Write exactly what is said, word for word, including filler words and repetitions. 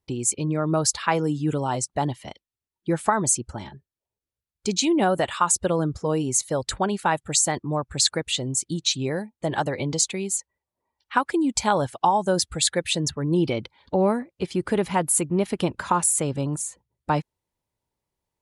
in your most highly utilized benefit, your pharmacy plan. Did you know that hospital employees fill twenty-five percent more prescriptions each year than other industries? How can you tell if all those prescriptions were needed or if you could have had significant cost savings by